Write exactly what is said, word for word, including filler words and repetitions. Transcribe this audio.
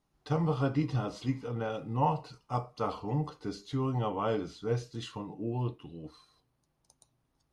Tambacher Dietharz liegt an der Nordabdachung des Thüringer Waldes westlich von Ohrdruf.